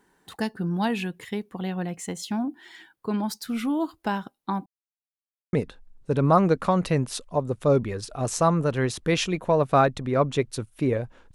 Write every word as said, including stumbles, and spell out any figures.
en tout cas que moi je crée pour les relaxations, commence toujours par un... Admit that among the contents of the phobias are some that are especially qualified to be objects of fear